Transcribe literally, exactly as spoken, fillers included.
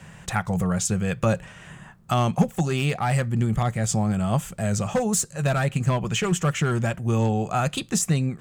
tackle the rest of it. But um, hopefully I have been doing podcasts long enough as a host that I can come up with a show structure that will uh, keep this thing